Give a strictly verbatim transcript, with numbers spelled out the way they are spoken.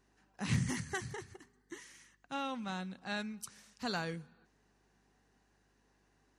Oh, man. Um, hello.